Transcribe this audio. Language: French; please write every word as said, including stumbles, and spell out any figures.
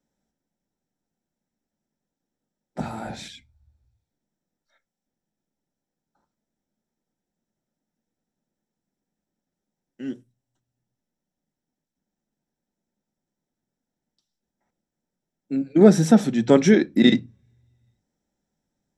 Bah, je- Hmm. Ouais, c'est ça, faut du temps de jeu. Et